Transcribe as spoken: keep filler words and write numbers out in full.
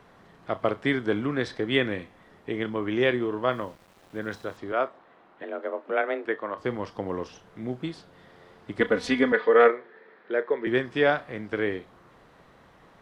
A partir del lunes que viene, en el mobiliario urbano de nuestra ciudad, en lo que popularmente conocemos como los MUPIs, y que persigue mejorar la convivencia entre